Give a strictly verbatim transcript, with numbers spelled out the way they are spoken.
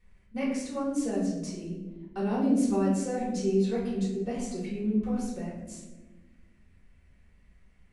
Next to uncertainty, an uninspired certainty is reckoned the best of human prospects.